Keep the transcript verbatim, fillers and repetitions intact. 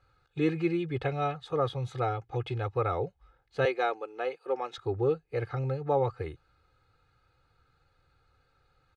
लिरगिरि बिथाङा सरासनस्रा भावथिनाफोराव जायगा मोननाय रमान्सखौबो एरखांनो बावाखै।